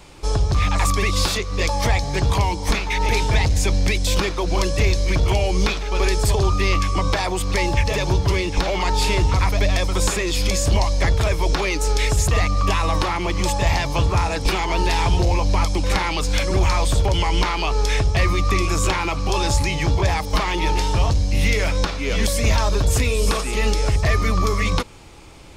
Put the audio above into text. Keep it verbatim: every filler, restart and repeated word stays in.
I spit shit that crack the concrete. Payback's a bitch, nigga, one day we gon' meet. But until then, my barrel's been devil grin on my chin. I forever since street smart, got clever wins. Stack dollar rhymer, used to have a lot of drama. Now I'm all about them commas. New house for my mama. Everything designer, bullets leave you where I find you. Yeah, you see how the team looking everywhere we go.